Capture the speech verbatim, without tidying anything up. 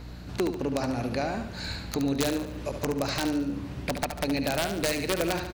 Itu perubahan harga, kemudian perubahan tempat pengedaran, dan yang ketiga adalah